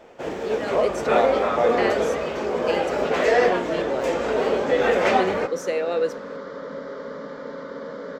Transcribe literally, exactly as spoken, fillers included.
You know, it started as a total family meal. Many people say, "Oh, I was